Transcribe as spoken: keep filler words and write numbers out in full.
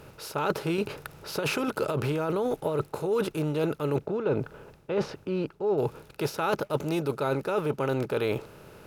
साथ ही सशुल्क अभियानों और खोज इंजन अनुकूलन एस ई ओ के साथ अपनी दुकान का विपणन करें।